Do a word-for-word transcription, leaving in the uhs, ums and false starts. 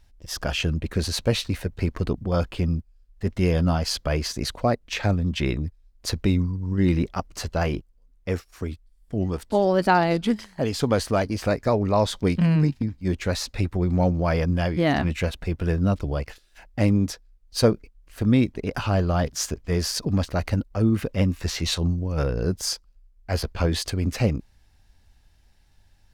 discussion, because especially for people that work in the D and I space, it's quite challenging to be really up to date every form of all the time. And it's almost like it's like, oh, last week mm. you, you addressed people in one way, and now you yeah. can address people in another way. And so for me, it highlights that there's almost like an overemphasis on words as opposed to intent.